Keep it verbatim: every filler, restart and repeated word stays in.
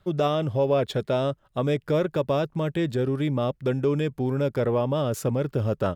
દાન હોવા છતાં, અમે કર કપાત માટે જરૂરી માપદંડોને પૂર્ણ કરવામાં અસમર્થ હતાં.